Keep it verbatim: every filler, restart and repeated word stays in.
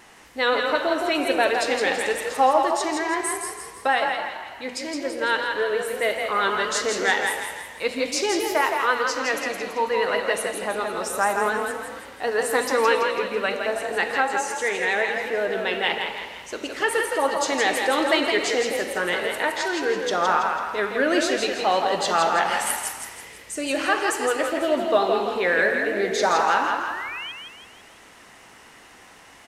Now, a couple of things about a chin rest. It's called a chin rest, but your chin does not really sit on the chin rest. If your chin sat on the chin rest, you'd be holding it like this if you had one of those side ones. As the center one, it would be like this, and that causes strain. I already feel it in my neck. So because it's called a chin rest, don't think your chin sits on it. It's actually your jaw. It really should be called a jaw rest. So you have this wonderful little bone here in your jaw.